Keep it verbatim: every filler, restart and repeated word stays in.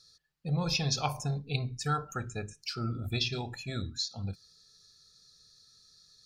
Emotion is often interpreted through visual cues on the